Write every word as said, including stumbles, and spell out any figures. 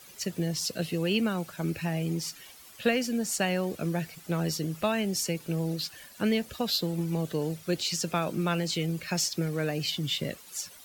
effectiveness of your email campaigns, closing the sale and recognising buying signals, and the Apostle model, which is about managing customer relationships.